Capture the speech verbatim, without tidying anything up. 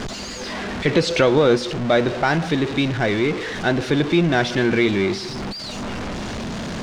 It is traversed by the Pan-Philippine Highway and the Philippine National Railways.